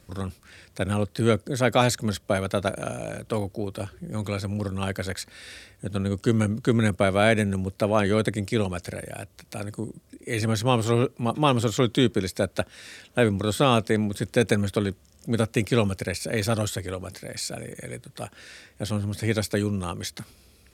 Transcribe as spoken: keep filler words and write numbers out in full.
murron. Tänne aloitti hyö, sai kahdeskymmenes päivä tätä ää, toukokuuta jonkinlaisen murron aikaiseksi. Nyt on niin kuin kymmen, kymmenen päivää edennyt, mutta vain joitakin kilometrejä. Että tämä niin kuin ensimmäisessä maailmansodassa, maailmansodassa oli tyypillistä, että läpimurto saatiin, mutta sitten etenemistä oli mitattiin kilometreissä, ei sadoissa kilometreissä. Eli, eli tota, ja se on semmoista hidasta junnaamista.